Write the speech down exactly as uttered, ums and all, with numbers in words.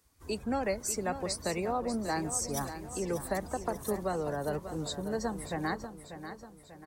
Ignore si la posterior abundància i l'oferta pertorbadora del consum desenfrenat